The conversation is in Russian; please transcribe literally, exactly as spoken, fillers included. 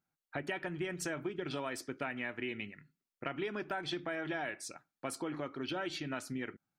Хотя Конвенция выдержала испытания временем, проблемы также появляются, поскольку окружающий нас мир